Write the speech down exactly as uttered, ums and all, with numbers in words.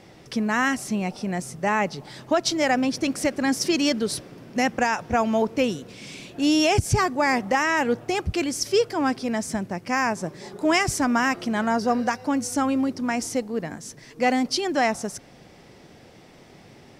Que nascem aqui na cidade, rotineiramente tem que ser transferidos, né, para uma U T I. E esse aguardar, o tempo que eles ficam aqui na Santa Casa, com essa máquina nós vamos dar condição e muito mais segurança, garantindo essas